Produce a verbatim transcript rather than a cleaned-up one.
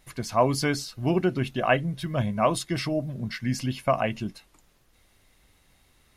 des Hauses wurde durch die Eigentümer hinausgeschoben und schließlich vereitelt.